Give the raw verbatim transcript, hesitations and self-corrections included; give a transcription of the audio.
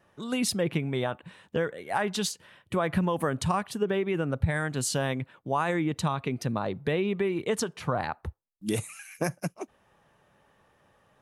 least making me out there. I just, do I come over and talk to the baby? Then the parent is saying, why are you talking to my baby? It's a trap. Yeah.